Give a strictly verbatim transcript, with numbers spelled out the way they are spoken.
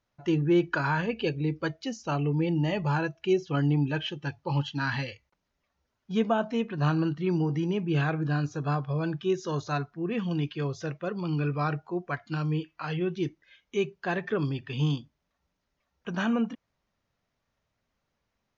आते हुए कहा है कि अगले पच्चीस सालों में नए भारत के स्वर्णिम लक्ष्य तक पहुंचना है। ये बातें प्रधानमंत्री मोदी ने बिहार विधानसभा भवन के सौ साल पूरे होने के अवसर पर मंगलवार को पटना में आयोजित एक कार्यक्रम में कहीं। प्रधानमंत्री